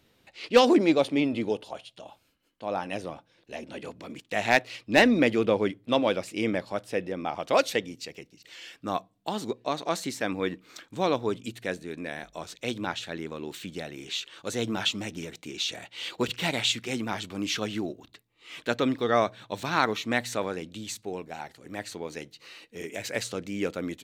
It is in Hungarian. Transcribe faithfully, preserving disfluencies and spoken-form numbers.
Ja, hogy még azt mindig ott hagyta. Talán ez a legnagyobb, amit tehet. Nem megy oda, hogy na majd azt én meg hadd szedjem már, hát hadd segítsek egy kicsit. Na, az, az, azt hiszem, hogy valahogy itt kezdődne az egymás felé való figyelés, az egymás megértése, hogy keressük egymásban is a jót. Tehát amikor a, a város megszavaz egy díszpolgárt, vagy megszavaz egy, ezt, ezt a díjat, amit